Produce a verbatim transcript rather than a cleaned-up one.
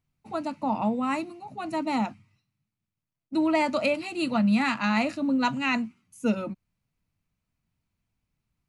ควรจะเกาะเอาไว้ มึงก็ควรจะแบบ ดูแลตัวเองให้ดีกว่าเนี้ยไอซ์ คือมึงรับงานเสริม